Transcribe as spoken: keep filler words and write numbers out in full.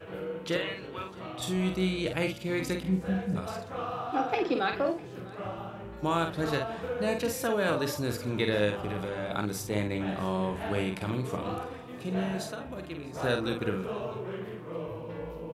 Jen, welcome to the Aged Care Executive Podcast. Well, thank you, Michael. My pleasure. Now, just so our listeners can get a bit of an understanding of where you're coming from, can you start by giving us a little bit of